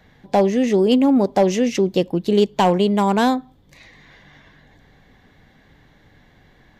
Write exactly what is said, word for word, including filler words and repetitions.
tàu rú rú ít nó một tàu rú rú chạy của chỉ li tàu li nó nó